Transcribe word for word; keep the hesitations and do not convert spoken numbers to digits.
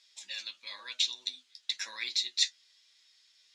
An elaborately decorated